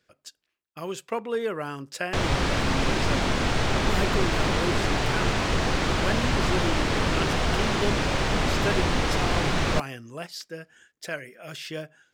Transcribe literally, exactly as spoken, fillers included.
But I was probably around ten or eleven years old when Michael Young was in Canada. When he was living in the United Kingdom, studying guitar with Brian Lester, Terry Usher,